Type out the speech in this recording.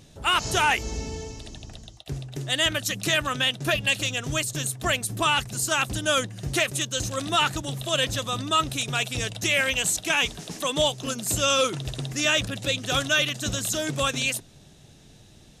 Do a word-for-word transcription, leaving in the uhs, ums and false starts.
Update! An amateur cameraman picnicking in Western Springs Park this afternoon captured this remarkable footage of a monkey making a daring escape from Auckland Zoo. The ape had been donated to the zoo by the S